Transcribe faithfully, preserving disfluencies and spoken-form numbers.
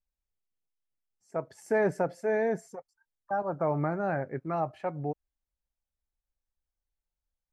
सबसे सबसे सबसे क्या बताऊं मैं ना, इतना अपशब्द बोल।